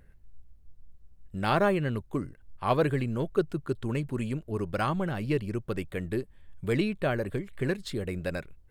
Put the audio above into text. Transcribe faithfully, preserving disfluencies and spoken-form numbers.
நாராயணனுக்குள் அவர்களின் நோக்கத்துக்குத் துணைபுரியும் ஒரு பிராமண ஐயர் இருப்பதைக் கண்டு வெளியீட்டாளர்கள் கிளர்ச்சி அடைந்தனர்.